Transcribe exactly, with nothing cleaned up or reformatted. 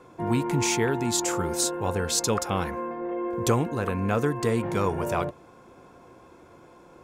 We can share these truths while there is still time. Don't let another day go without